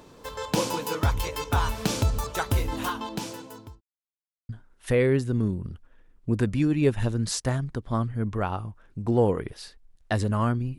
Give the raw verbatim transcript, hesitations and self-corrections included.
With the racket and bat, jacket and hat. Fair is the moon, with the beauty of heaven stamped upon her brow, glorious as an army